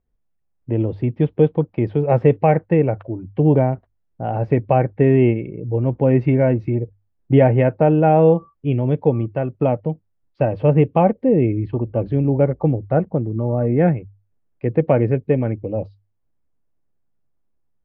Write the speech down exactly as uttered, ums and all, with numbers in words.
de los sitios, pues porque eso hace parte de la cultura, hace parte de, vos no puedes ir a decir, viajé a tal lado y no me comí tal plato, o sea, eso hace parte de disfrutarse un lugar como tal cuando uno va de viaje. ¿Qué te parece el tema, Nicolás?